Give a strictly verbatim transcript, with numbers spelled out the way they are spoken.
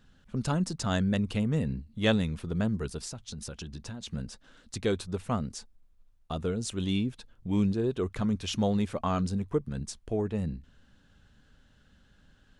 From time to time men came in, yelling for the members of such and such a detachment to go to the front. Others, relieved, wounded, or coming to Smolny for arms and equipment, poured in.